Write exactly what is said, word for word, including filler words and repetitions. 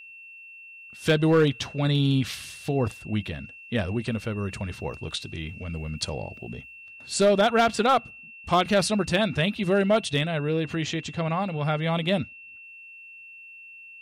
February twenty-fourth weekend. Yeah, the weekend of February twenty-fourth looks to be when the Women Tell All will be. So that wraps it up. Podcast number ten. Thank you very much, Dana. I really appreciate you coming on, and we'll have you on again.